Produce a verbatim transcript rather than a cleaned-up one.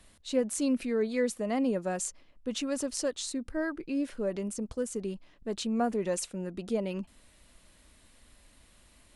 She had seen fewer years than any of us, but she was of such superb Evehood and simplicity that she mothered us from the beginning.